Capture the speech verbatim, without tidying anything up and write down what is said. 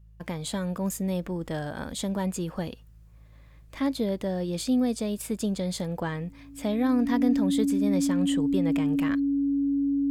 赶上公司内部的、呃、升官机会。他觉得也是因为这一次竞争升官，才让他跟同事之间的相处变得尴尬。